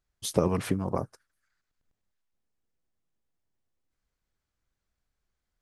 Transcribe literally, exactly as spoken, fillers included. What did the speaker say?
المستقبل فيما بعد.